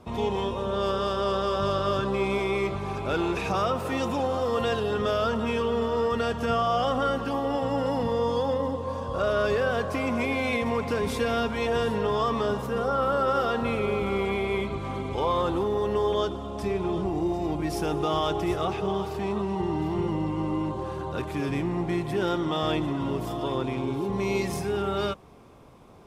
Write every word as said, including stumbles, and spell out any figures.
قرآني الحافظون الماهرون تعاهدوا آياته متشابها ومثاني قالوا نرتله بسبعة أحرف أكرم بجمع مثقل الميزان.